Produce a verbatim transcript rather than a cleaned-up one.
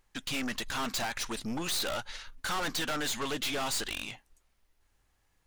who came into contact with Musa, commented on his religiosity.